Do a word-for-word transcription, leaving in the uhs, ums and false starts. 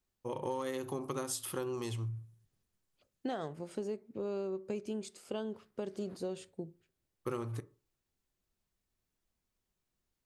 Ou, ou é com pedaços de frango mesmo? Não, vou fazer uh, peitinhos de frango partidos aos cubos. Pronto.